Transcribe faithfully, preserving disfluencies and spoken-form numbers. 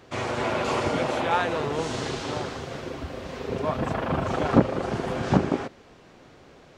Shine on the road. Watch.